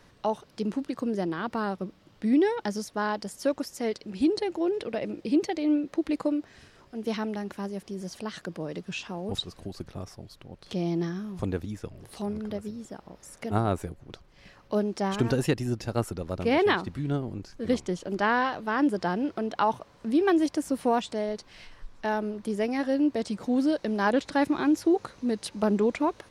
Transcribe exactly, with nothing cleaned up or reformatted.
auch dem Publikum sehr nahbare Bühne. Also es war das Zirkuszelt im Hintergrund oder im, hinter dem Publikum. Und wir haben dann quasi auf dieses Flachgebäude geschaut. Auf das große Glashaus dort. Genau. Von der Wiese aus. Von der Wiese aus, genau. Ah, sehr gut. Und da, stimmt, da ist ja diese Terrasse, da war dann genau, die Bühne. Und genau. Richtig, und da waren sie dann. Und auch, wie man sich das so vorstellt, ähm, die Sängerin Betty Kruse im Nadelstreifenanzug mit Bandeau-Top